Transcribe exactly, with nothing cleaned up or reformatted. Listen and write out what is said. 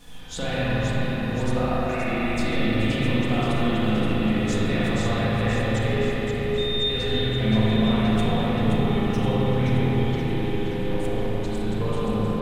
Så er det også en modstart til en diskussion startspil, så derfor så er det fast måske. Jeg skal ikke komme op i meget, jeg tror, jeg tror, jeg tror, jeg tror, jeg tror, jeg tror, jeg tror,